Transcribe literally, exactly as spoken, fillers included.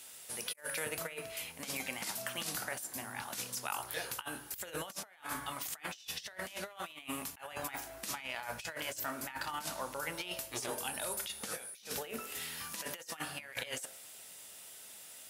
the character of the grape, and then you're going to have clean, crisp minerality as well. Yeah. Um, for the most part, I'm, I'm a French Chardonnay girl, meaning I like my my uh, Chardonnays from Macon or Burgundy, mm-hmm. so unoaked or yeah. Chablis. But this one here is